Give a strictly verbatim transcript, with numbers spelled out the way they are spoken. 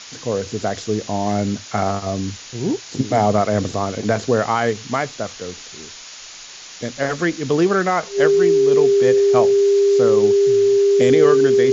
chorus is actually on um, smile dot amazon, and that's where I my stuff goes to. And every, believe it or not, every little bit helps. So any organization